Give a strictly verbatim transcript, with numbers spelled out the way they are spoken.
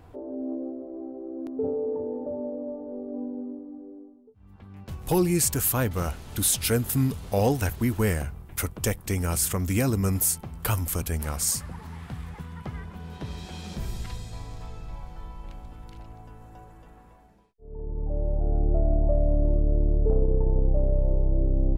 Polyester fiber to strengthen all that we wear, protecting us from the elements, comforting us.